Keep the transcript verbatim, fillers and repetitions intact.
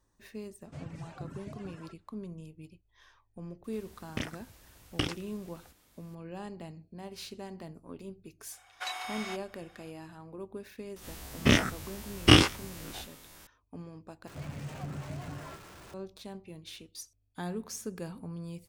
Feeza omu mwaka gw'enkumi ibiri ikumi niibiri omu kwirukanga oburingwa omu London narishi London Olympics kandi yaagaruka yahangura ogw'efeeza omu mwaka gw'enkumi ibiri ikumi n'ishatu omu mpaka World Championships. Arikusiga omunye